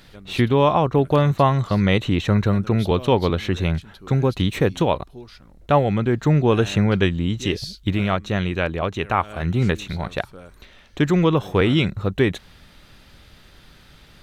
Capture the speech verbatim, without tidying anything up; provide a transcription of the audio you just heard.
许多澳洲官方和媒体声称中国做过的事情，中国的确做了。但我们对中国的行为的理解一定要建立在了解大环境的情况下。对中国的回应和对